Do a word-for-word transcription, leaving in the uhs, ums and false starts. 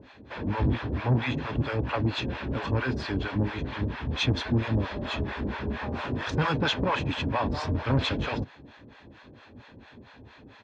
Mogli mogliśmy tutaj odprawić Eucharystię, że mogliśmy się wspólnie modlić. Chcemy też prosić Was, bracia, siostry,